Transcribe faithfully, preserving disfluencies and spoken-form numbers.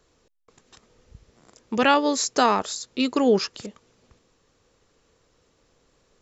бравл старс игрушки